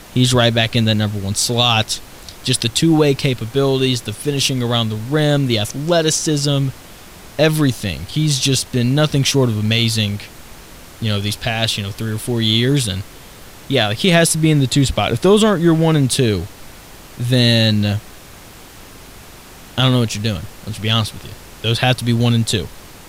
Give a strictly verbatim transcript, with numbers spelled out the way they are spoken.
he's right back in that number one slot. Just the two-way capabilities, the finishing around the rim, the athleticism, everything. He's just been nothing short of amazing, you know, these past, you know, three or four years. And, yeah, like he has to be in the two spot. If those aren't your one and two, then I don't know what you're doing. Let's be honest with you. Those have to be one and two.